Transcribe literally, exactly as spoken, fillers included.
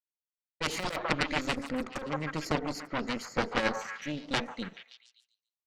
Special activities include community service projects such as tree planting.